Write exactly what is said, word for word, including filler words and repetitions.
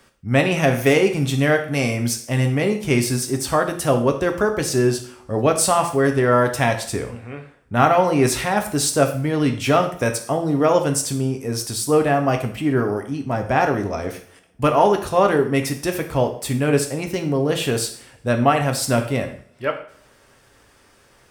Many have vague and generic names, and in many cases, it's hard to tell what their purpose is or what software they are attached to. Mm-hmm. Not only is half this stuff merely junk that's only relevance to me is to slow down my computer or eat my battery life, but all the clutter makes it difficult to notice anything malicious that might have snuck in. Yep.